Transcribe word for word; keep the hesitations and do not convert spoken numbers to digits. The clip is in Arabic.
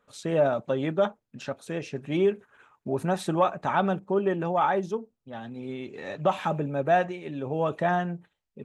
شخصية طيبة، شخصية شرير، وفي نفس الوقت عمل كل اللي هو عايزه، يعني ضحى بالمبادئ اللي هو كان